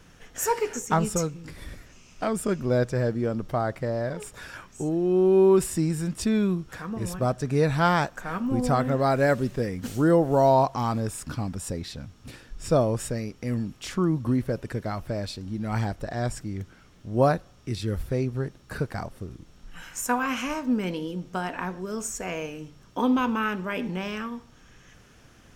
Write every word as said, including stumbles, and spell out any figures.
So good to see I'm you so, too. I'm so glad to have you on the podcast. Ooh, season two. Come on. It's about to get hot. Come on. We're talking about everything. Real, raw, honest conversation. So, Saint, in true Grief at the Cookout fashion, you know I have to ask you, what is your favorite cookout food? So I have many, but I will say, on my mind right now,